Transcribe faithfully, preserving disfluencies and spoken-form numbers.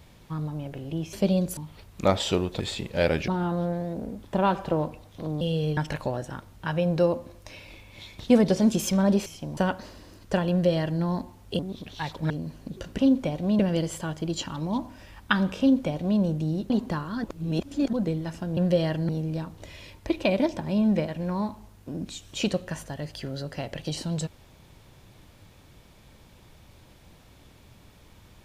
Mamma mia, bellissima esperienza. Assolutamente sì, hai ragione. Ma tra l'altro, un'altra cosa, avendo... Io vedo tantissima la differenza tra l'inverno e... Ecco, in termini di avere estate, diciamo, anche in termini di qualità della famiglia, inverno, perché in realtà in inverno ci tocca stare al chiuso, ok? Perché ci sono già